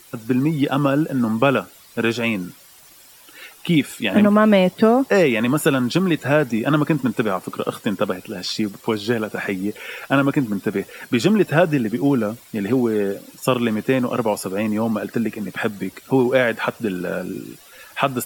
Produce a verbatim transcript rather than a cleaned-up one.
بالمية أمل إنه مبلا رجعين. كيف يعني؟ إنه ما ماتوا؟ إيه يعني مثلا جملة هادي أنا ما كنت منتبه على فكرة، أختي انتبهت لهالشي وبتوجه لها تحية. أنا ما كنت منتبه بجملة هادي اللي بيقولها اللي هو صار لي مئتين وأربعة وسبعين يوم ما قلت لك إني بحبك، هو قاعد حد ال حد